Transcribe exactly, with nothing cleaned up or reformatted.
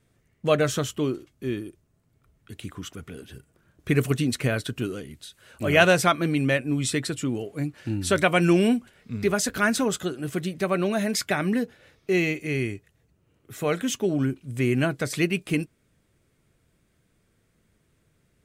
hvor der så stod, øh, jeg kan ikke huske, hvad bladet hed, Peter Frödins kæreste død af AIDS. Og ja. jeg har været sammen med min mand nu i seksogtyve år. Ikke? Mm. Så der var nogen, mm. det var så grænseoverskridende, fordi der var nogle af hans gamle øh, øh, folkeskolevenner, der slet ikke kendte